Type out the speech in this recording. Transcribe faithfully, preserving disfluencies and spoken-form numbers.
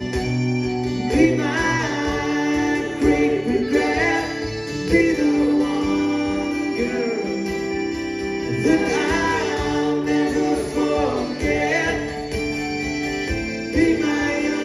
Be my great regret, be the one girl that I'll never forget. Be my